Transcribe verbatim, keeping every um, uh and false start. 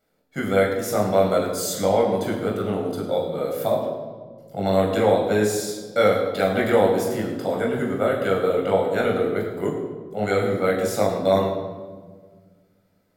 huvudvärk i samband med ett slag mot huvudet eller någon typ av fall. Om man har gradvis ökande, gradvis tilltagande huvudvärk över dagar eller veckor. Om vi har huvudvärk i samband